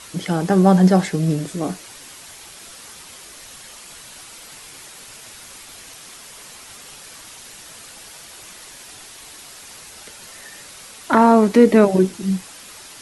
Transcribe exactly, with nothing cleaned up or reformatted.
天啊，但我忘他叫什么名字了。哦，对的，我